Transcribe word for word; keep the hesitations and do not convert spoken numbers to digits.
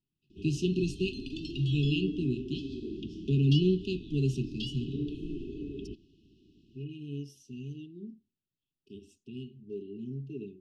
que siempre esté delante de ti, pero nunca puedes alcanzarlo. ¿Qué es el que esté delante de